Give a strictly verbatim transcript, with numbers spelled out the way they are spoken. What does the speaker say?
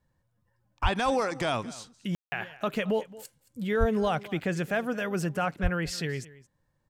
I know where it goes. Yeah. Okay, well, you're in luck, because if ever there was a documentary series